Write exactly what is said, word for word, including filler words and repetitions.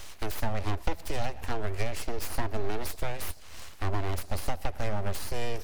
And so we have fifty-eight congregations, seven ministries, and then I specifically oversee